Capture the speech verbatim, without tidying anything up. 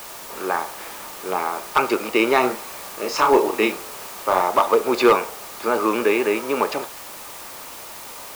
là là tăng trưởng kinh tế nhanh, xã hội ổn định và bảo vệ môi trường, chúng ta hướng đấy đấy nhưng mà trong